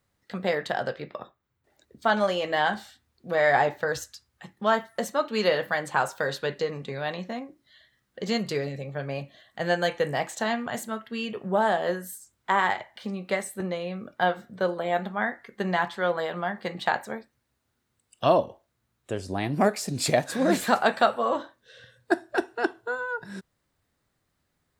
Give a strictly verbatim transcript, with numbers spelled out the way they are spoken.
compared to other people. Funnily enough, where I first, well, I, I smoked weed at a friend's house first, but didn't do anything. It didn't do anything for me. And then, like, the next time I smoked weed was at, can you guess the name of the landmark, the natural landmark in Chatsworth? Oh, there's landmarks in Chatsworth? A couple.